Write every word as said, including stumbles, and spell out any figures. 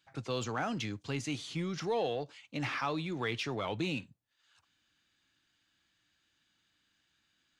with those around you plays a huge role in how you rate your well-being.